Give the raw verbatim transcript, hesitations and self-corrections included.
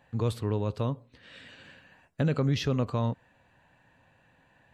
gasztrorovata. Ennek a műsornak a